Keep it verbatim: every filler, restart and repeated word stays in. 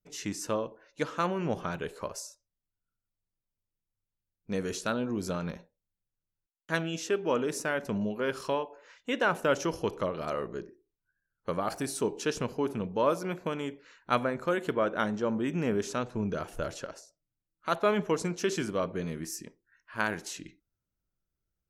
چیزها یا همون محرک هاست. نوشتن روزانه. همیشه بالای سرتون موقع خواب یه دفترچه خودکار قرار بدید و وقتی صبح چشم خودتون رو باز میکنید اولین کاری که باید انجام بدید نوشتن تو اون دفترچه است. حتما میپرسید چه چیزی باید بنویسیم؟ هر چی.